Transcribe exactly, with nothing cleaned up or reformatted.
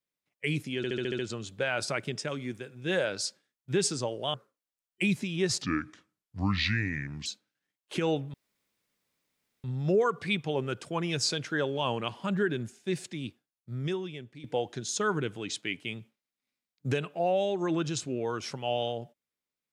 atheism's best, I can tell you that this, this is a lot. Atheistic regimes killed more people in the twentieth century alone, one hundred fifty million people, conservatively speaking, than all religious wars from all